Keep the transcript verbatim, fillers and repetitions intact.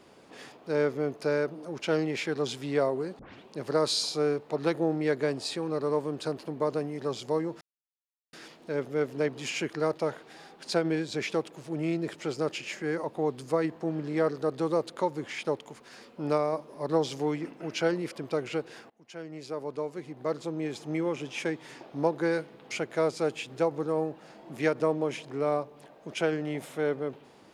te uczelnie się rozwijały. Wraz z podległą mi agencją, Narodowym Centrum Badań i Rozwoju, w najbliższych latach chcemy ze środków unijnych przeznaczyć około dwa i pół miliarda dodatkowych środków na rozwój uczelni, w tym także uczelni zawodowych, i bardzo mi jest miło, że dzisiaj mogę przekazać dobrą wiadomość dla uczelni w